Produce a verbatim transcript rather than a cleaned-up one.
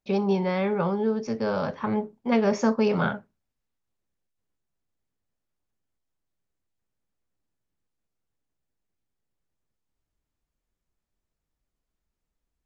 觉得你能融入这个他们那个社会吗？